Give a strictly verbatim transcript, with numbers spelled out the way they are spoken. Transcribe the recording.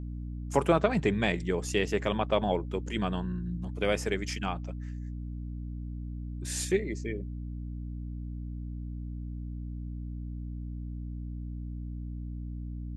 Fortunatamente in meglio, si è, si è calmata molto, prima non, non poteva essere avvicinata. Sì, sì.